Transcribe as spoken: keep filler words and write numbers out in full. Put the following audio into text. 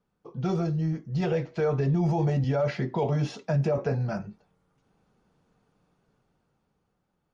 devenu directeur des nouveaux médias chez Corus Entertainment.